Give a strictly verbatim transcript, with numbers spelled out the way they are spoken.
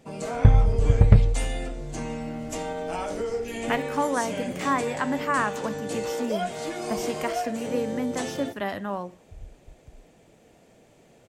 Mae'r coleg yn cau am yr haf wedi dydd Llun, felly gallwn ni ddim mynd â'r llyfrau yn ôl.